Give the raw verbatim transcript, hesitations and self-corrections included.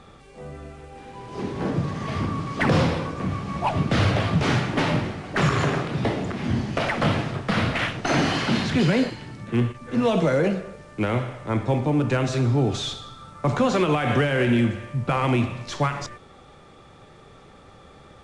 Excuse me? Hmm? You the librarian? No, I'm Pom-Pom the Dancing Horse. Of course I'm a librarian, you balmy twat.